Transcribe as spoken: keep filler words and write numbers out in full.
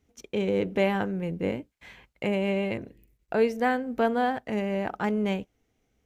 e, beğenmedi. E, O yüzden bana e, anne